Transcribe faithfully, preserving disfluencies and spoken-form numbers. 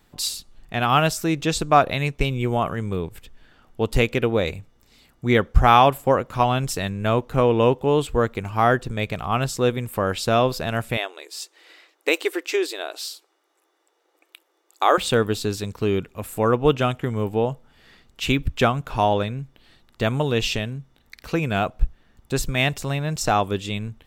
and honestly, just about anything you want removed. We'll take it away. We are proud Fort Collins and NoCo locals working hard to make an honest living for ourselves and our families. Thank you for choosing us. Our services include affordable junk removal, cheap junk hauling, demolition, cleanup, dismantling and salvaging,